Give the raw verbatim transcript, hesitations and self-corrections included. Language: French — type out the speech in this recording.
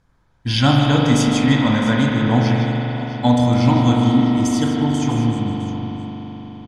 Jainvillotte est située dans la vallée de l'Anger, entre Gendreville et Circourt-sur-Vouvron.